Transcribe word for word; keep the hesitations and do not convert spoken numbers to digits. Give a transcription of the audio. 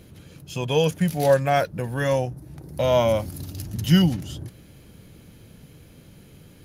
So those people are not the real uh, Jews.